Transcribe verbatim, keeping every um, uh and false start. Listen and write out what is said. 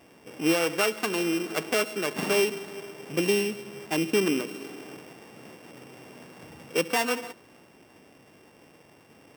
We are welcoming a person of faith, belief, and humanness. A promise